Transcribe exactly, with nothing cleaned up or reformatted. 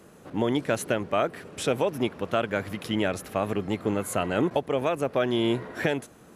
Monika Stępak, przewodnik po targach wikliniarstwa w Rudniku nad Sanem. Oprowadza Pani chętnie